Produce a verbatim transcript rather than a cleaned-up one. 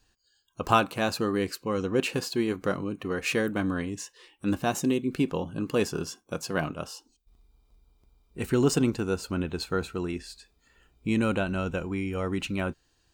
a podcast where we explore the rich history of Brentwood through our shared memories and the fascinating people and places that surround us. If you're listening to this when it is first released, you no doubt know that we are reaching out